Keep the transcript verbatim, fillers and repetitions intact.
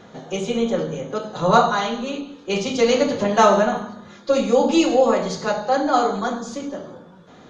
AC नहीं चलती है, तो हवा आएंगी, एसी चलेगा तो ठंडा होगा ना। तो योगी वो है जिसका तन और मन शीतल हो।